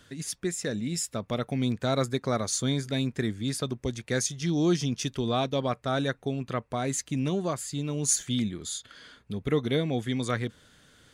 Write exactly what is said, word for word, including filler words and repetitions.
especialista para comentar as declarações da entrevista do podcast de hoje, intitulado A Batalha contra Pais que Não Vacinam os Filhos. No programa, ouvimos a